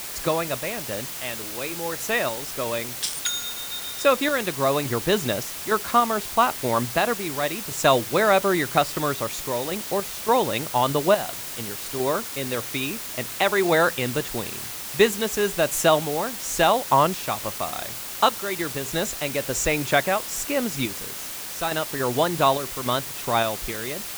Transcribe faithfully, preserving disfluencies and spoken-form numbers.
going abandoned and way more sales going. So if you're into growing your business, your commerce platform better be ready to sell wherever your customers are scrolling or strolling on the web, in your store, in their feed, and everywhere in between. Businesses that sell more sell on Shopify. Upgrade your business and get the same checkout Skims uses. Sign up for your one dollar per month trial period